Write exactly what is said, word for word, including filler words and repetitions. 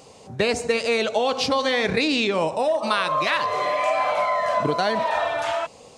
Desde el ocho de Río. Oh my God. Brutal.